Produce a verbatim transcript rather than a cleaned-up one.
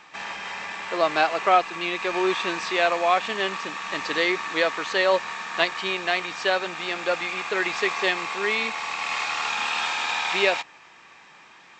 Hello, Matt Lacrosse of Munich Evolution in Seattle, Washington, and today we have for sale nineteen ninety-seven B M W E thirty-six M three V F